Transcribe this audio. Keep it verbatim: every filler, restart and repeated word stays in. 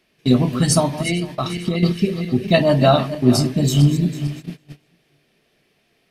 Il est représenté par quelque au Canada, aux États-Unis.